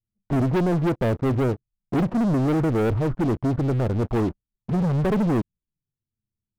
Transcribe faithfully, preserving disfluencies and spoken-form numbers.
തിരികെ നൽകിയ പാക്കേജ് ഒരിക്കലും നിങ്ങളുടെ വെയർഹൌസിൽ എത്തിയിട്ടില്ലെന്ന് അറിഞ്ഞപ്പോൾ ഞാൻ അമ്പരന്നുപോയി.